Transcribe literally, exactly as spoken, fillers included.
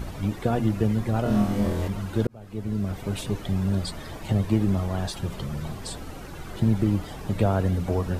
You God, you've been the God of uh, good about giving you my first fifteen minutes. Can I give you my last fifteen minutes? Can you be the God in the boardroom?